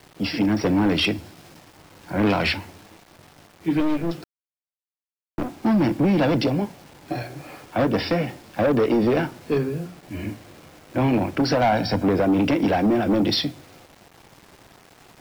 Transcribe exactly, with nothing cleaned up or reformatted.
Il finance seulement les jeunes, avec l'argent. Il venait d'où? Non, mais lui, il avait diamant, euh, avec des fers, avec des E V A. E V A. Mmh. Donc, bon, tout ça là, c'est pour les Américains, il a mis la main dessus.